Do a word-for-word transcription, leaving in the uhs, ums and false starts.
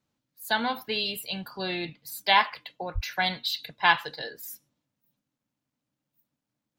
Some of these include stacked or trench capacitors.